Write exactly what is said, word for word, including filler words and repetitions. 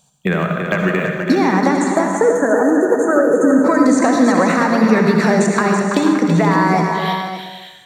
you know, every day. Yeah, that's that's so true. I mean, I think it's really it's an important discussion that we're having here because I think that